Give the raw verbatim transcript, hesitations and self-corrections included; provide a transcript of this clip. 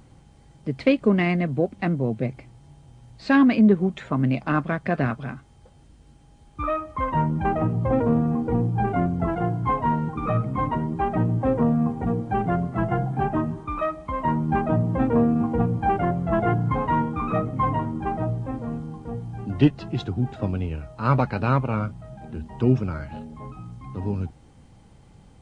De twee konijnen Bob en Bobek. Samen in de hoed van meneer Abracadabra. Dit is de hoed van meneer Abracadabra, de tovenaar. Er wonen